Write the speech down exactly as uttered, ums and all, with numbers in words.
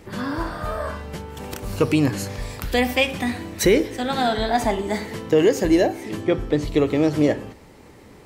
¿Qué opinas? Perfecta. ¿Sí? Solo me dolió la salida. ¿Te dolió la salida? Sí. Yo pensé que lo que más, mira.